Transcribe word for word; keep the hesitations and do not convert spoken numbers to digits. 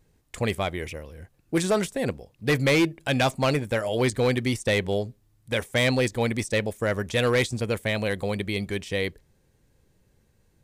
twenty-five years earlier, which is understandable. They've made enough money that they're always going to be stable. Their family is going to be stable forever. Generations of their family are going to be in good shape.